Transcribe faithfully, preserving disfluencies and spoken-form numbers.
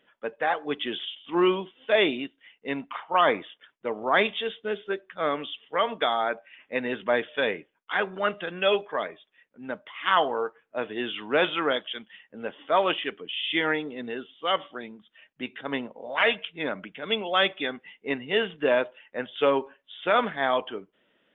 but that which is through faith in Christ, the righteousness that comes from God and is by faith. I want to know Christ and the power of his resurrection and the fellowship of sharing in his sufferings, becoming like him, becoming like him in his death, and so somehow to